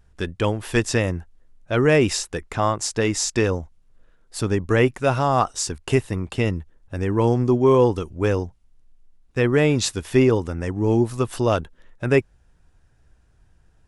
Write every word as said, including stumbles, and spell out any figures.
that don't fit in, a race that can't stay still. So they break the hearts of kith and kin, and they roam the world at will. They range the field and they rove the flood, and they